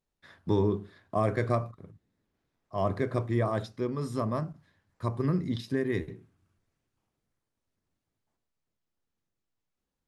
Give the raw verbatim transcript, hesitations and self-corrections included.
Bu arka kap arka kapıyı açtığımız zaman kapının içleri